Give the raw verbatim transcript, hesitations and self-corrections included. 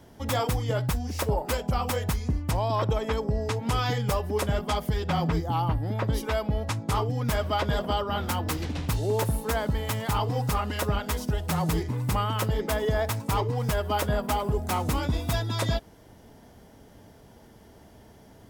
Uya too sure, better ready. Oh, do you my love will never fade away. I will never, never run away. Oh, Fremi, I will come and run straight away. Mommy, baby, I will never, never look away.